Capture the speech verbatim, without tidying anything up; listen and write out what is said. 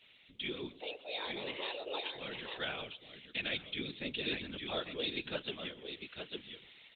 do think we are going to have a much larger crowd, and I do think it is in a part way because of you.